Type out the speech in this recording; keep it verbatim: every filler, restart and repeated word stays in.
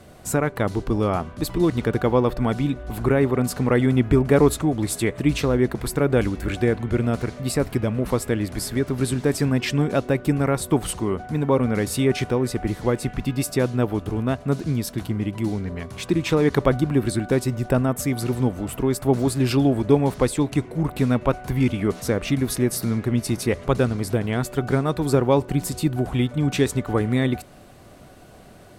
сорока БПЛА. Беспилотник атаковал автомобиль в Грайворонском районе Белгородской области. Три человека пострадали, утверждает губернатор. Десятки домов остались без света в результате ночной атаки на Ростовскую. Минобороны России отчиталась о перехвате пятидесяти одного дрона над несколькими регионами. Четыре человека погибли в результате детонации взрывного устройства возле жилого дома в поселке Куркино под Тверью, сообщили в Следственном комитете. По данным издания «Астра», гранату взорвал тридцатидвухлетний участник войны Алексей